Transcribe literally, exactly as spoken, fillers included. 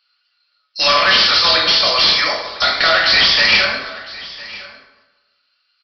Les restes de la instal·lació encara existeixen?